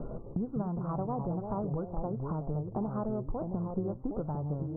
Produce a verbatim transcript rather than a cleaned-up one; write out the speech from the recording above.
You've learned how to identify workplace hazards and how to report them to your supervisor.